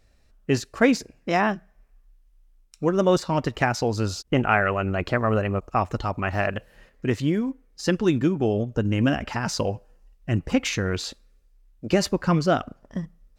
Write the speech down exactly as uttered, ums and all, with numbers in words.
is crazy. Yeah. One of the most haunted castles is in Ireland, and I can't remember the name off the top of my head. But if you simply Google the name of that castle and pictures, guess what comes up?